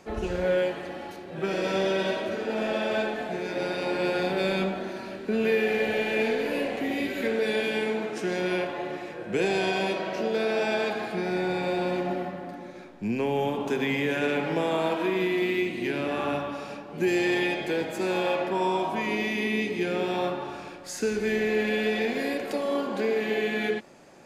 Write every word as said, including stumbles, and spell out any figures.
Notrie Maria, Deteță povia, Sveta de